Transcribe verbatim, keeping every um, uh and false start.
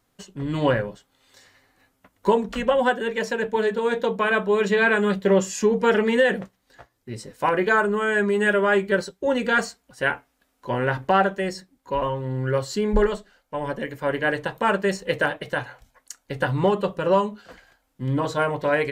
nuevos. ¿Qué vamos a tener que hacer después de todo esto para poder llegar a nuestro super minero? Dice, fabricar nueve Miner Bikers únicas, o sea, con las partes, con los símbolos. Vamos a tener que fabricar estas partes, estas, estas, estas motos, perdón. No sabemos todavía